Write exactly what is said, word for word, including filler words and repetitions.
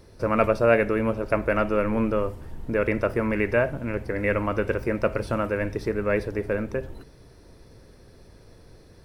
Semana pasada que tuvimos el Campeonato del Mundo de Orientación Militar, en el que vinieron más de trescientas personas de veintisiete países diferentes.